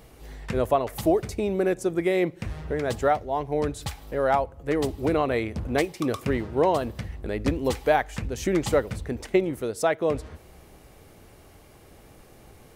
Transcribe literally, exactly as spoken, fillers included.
In the final fourteen minutes of the game during that drought, Longhorns, they were out. They were went on a nineteen to three run, and they didn't look back. The shooting struggles continue for the Cyclones.